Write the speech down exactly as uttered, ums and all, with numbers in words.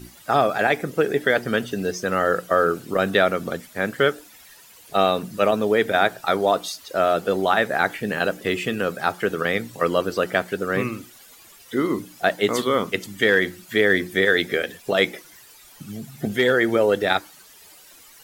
Oh, and I completely forgot to mention this in our, our rundown of my Japan trip. Um, but on the way back, I watched uh, the live action adaptation of After the Rain, or Love is Like After the Rain. Mm. Ooh, uh, it's how's that? It's very, very, very good. Like, very well adapted.